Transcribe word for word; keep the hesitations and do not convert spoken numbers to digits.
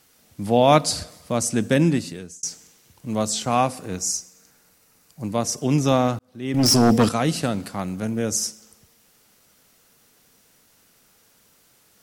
Wort, was lebendig ist und was scharf ist und was unser Leben so bereichern kann, wenn wir es